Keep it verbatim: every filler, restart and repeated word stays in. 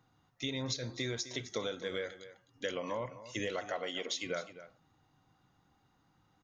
Tiene un sentido estricto del deber, del honor y de la caballerosidad.